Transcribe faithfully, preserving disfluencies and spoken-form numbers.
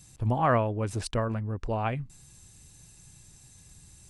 "Tomorrow," was the startling reply.